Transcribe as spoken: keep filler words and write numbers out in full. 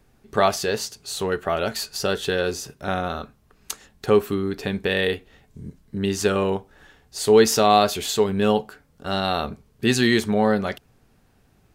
processed soy products such as uh, tofu, tempeh, miso, soy sauce or soy milk. Um, these are used more in like